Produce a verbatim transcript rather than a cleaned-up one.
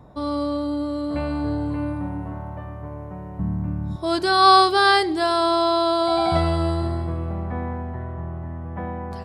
خداوندا